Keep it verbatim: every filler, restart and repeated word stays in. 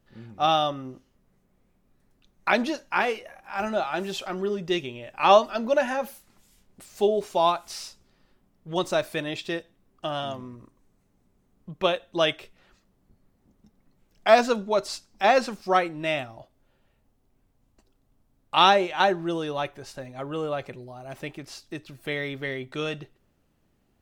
Mm-hmm. Um, I'm just, I, I don't know. I'm just, I'm really digging it. I'll, I'm going to have full thoughts once I finished it. Um, mm-hmm. But like, as of what's, as of right now, I, I really like this thing. I really like it a lot. I think it's, it's very, very good.